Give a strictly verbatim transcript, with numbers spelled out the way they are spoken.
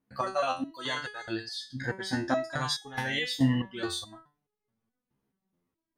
Recorda d'un collar de perles, representant cadascuna d'elles un nucleosoma.